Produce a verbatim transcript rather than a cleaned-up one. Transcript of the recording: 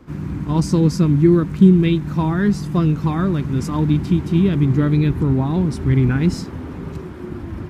Also some European-made cars, fun car like this Audi T T. I've been driving it for a while. It's pretty nice.